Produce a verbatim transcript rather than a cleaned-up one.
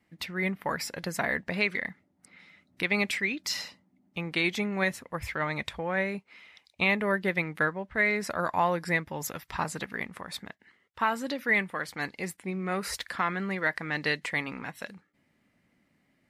to reinforce a desired behavior. Giving a treat, engaging with or throwing a toy, and or giving verbal praise are all examples of positive reinforcement. Positive reinforcement is the most commonly recommended training method.